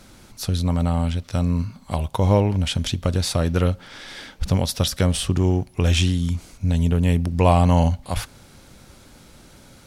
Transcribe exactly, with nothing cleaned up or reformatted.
což znamená, že ten alkohol, v našem případě cider, v tom octařském sudu leží, není do něj bubláno a v